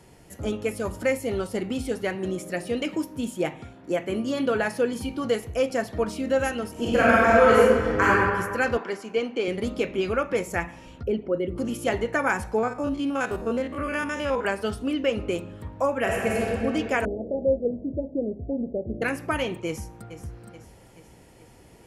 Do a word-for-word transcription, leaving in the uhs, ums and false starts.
en que se ofrecen los servicios de administración de justicia y atendiendo las solicitudes hechas por ciudadanos y trabajadores al magistrado presidente Enrique Priego Oropesa, el Poder Judicial de Tabasco ha continuado con el programa de obras dos mil veinte, obras que se adjudicaron a través de licitaciones públicas y transparentes.